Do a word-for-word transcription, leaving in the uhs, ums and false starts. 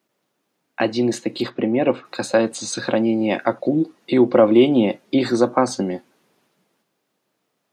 Один из таких примеров касается сохранения акул и управления их запасами.